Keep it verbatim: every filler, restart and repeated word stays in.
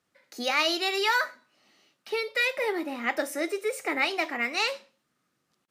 気合い入れるよ。県大会まであと数日しかないんだからね。